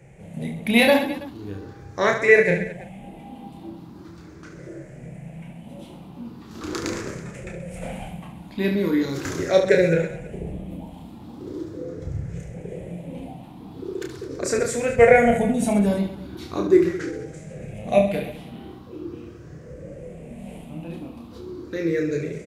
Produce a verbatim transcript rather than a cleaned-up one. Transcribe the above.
Clear है? हाँ clear कर। क्लियर नहीं हो रही है, आप करें जरा। असल में सूरज पड़ रहा है, मैं खुद नहीं समझ आ रही, आप देखिए, आप करें। नहीं नहीं अंदर नहीं।